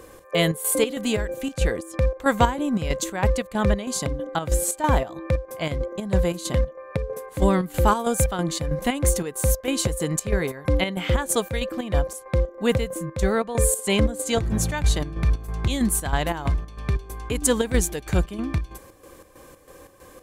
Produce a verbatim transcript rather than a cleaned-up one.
and state-of-the-art features, providing the attractive combination of style and innovation. Form follows function thanks to its spacious interior and hassle-free cleanups with its durable stainless steel construction inside out. It delivers the cooking,